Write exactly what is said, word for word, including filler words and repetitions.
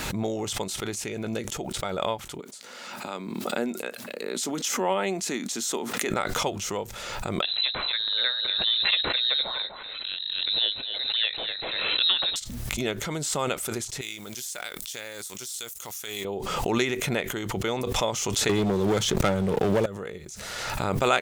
more responsibility, and then they've talked about it afterwards. Um, and uh, so we're trying to, to sort of get that culture of um, you know, come and sign up for this team and just sit out chairs or just serve coffee or, or lead a connect group or be on the pastoral team or the worship band or, or whatever it is. Um, but like